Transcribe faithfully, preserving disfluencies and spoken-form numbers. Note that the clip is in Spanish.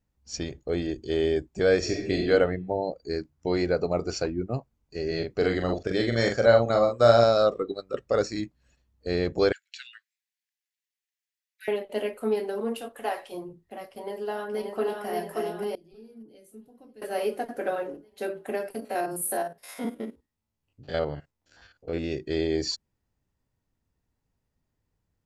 Sí, oye, eh, te iba a decir que yo ahora mismo eh, voy a ir a tomar desayuno, eh, pero que me gustaría que me dejara una banda a recomendar para así eh, poder... Bueno, te recomiendo mucho Kraken. Kraken es la banda icónica de acá de Medellín. Es un poco pesadita, pero bueno, yo creo que te va a gustar. Ya, bueno. Oye, eh,